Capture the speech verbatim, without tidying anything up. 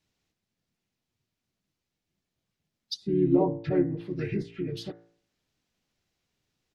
The log table for the history of